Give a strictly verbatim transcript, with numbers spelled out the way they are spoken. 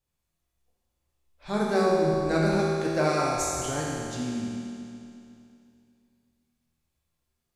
هر دم نه به حق دسترنجی